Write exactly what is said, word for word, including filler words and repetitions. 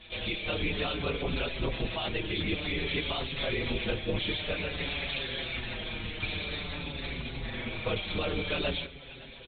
कि सभी जानवर उन रत्नों को पाने के लिए पेड़ के पास खड़े होकर कोशिश कर रहे हैं, पर स्वर्ण कलश